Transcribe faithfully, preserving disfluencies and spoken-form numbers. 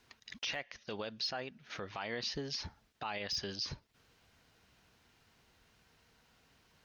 Check the website for viruses, biases.